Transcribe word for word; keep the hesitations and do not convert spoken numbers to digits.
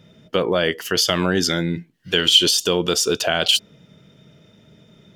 But like, for some reason, there's just still this attached